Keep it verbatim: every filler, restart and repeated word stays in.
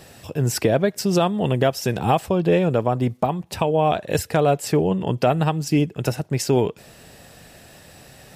in Scareback zusammen und dann gab es den A-Fall Day und da waren die Bump Tower Eskalationen und dann haben sie, und das hat mich so